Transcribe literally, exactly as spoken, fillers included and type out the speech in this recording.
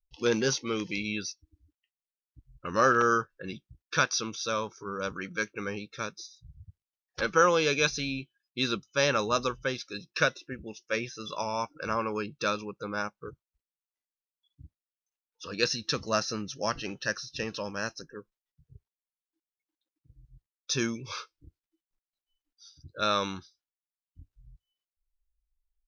in this movie, he's a murderer, and he cuts himself for every victim he cuts. And apparently, I guess he he's a fan of Leatherface because he cuts people's faces off, and I don't know what he does with them after. So I guess he took lessons watching Texas Chainsaw Massacre two. um.